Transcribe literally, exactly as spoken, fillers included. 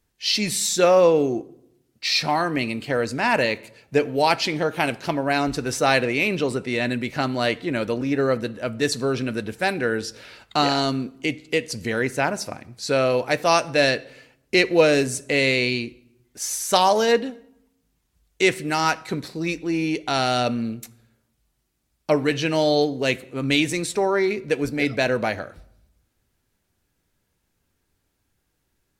she's so charming and charismatic that watching her kind of come around to the side of the Angels at the end and become like, you know, the leader of the of this version of the Defenders, um, yeah. it, it's very satisfying. So I thought that it was a solid, if not completely um, original, like amazing story that was made yeah. better by her.